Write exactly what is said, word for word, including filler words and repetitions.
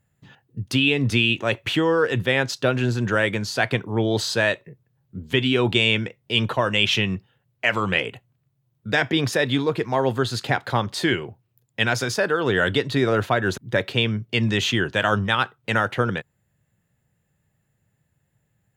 D and D, like pure advanced Dungeons and Dragons second rule set video game incarnation ever made. That being said, you look at Marvel versus. Capcom two, and as I said earlier, I get into the other fighters that came in this year that are not in our tournament.